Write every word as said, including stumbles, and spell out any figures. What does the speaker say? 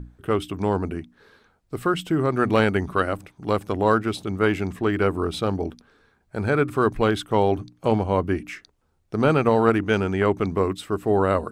the coast of Normandy. The first two hundred landing craft left the largest invasion fleet ever assembled and headed for a place called Omaha Beach. The men had already been in the open boats for four hours.